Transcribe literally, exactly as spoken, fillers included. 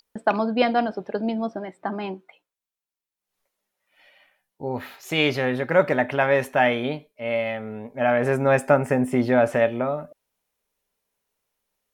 estamos viendo a nosotros mismos honestamente. Uf, sí, yo, yo creo que la clave está ahí, eh, pero a veces no es tan sencillo hacerlo.